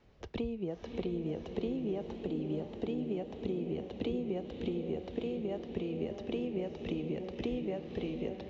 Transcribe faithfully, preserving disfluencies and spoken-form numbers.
Привет, привет, привет, привет, привет, привет, привет, привет, привет, привет, привет, привет, привет, привет, привет.